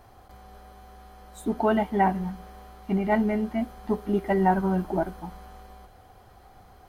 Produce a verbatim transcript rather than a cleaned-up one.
Su cola es larga, generalmente duplica el largo del cuerpo.